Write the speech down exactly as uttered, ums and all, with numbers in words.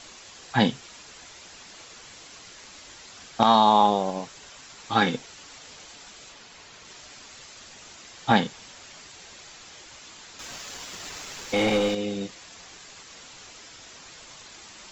はい。ああ、はい。はい。ええ